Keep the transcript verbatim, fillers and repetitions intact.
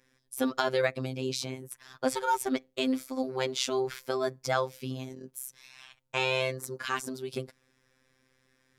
some other recommendations. Let's talk about some influential Philadelphians and some costumes we can